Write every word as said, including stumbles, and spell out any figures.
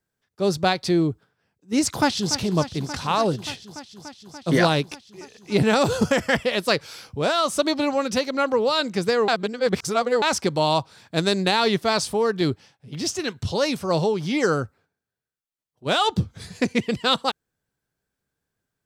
Goes back to these questions came up in college of yeah. like, you know, it's like, well, some people didn't want to take him number one because they were because of basketball. And then now you fast forward to, he just didn't play for a whole year. Welp, you know,